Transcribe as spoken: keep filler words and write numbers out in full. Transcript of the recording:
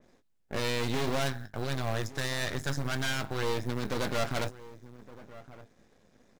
Eh, yo igual, bueno, este, esta semana pues no me toca trabajar.